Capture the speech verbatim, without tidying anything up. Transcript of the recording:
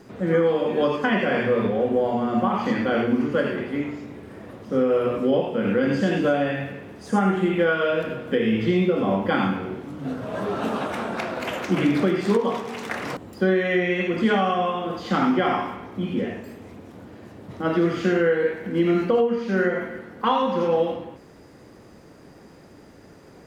因为我我太太和我我们八十年代我们住在北京，呃，我本人现在算是一个北京的老干部，已经退休了，所以我就要强调一点，那就是你们都是澳洲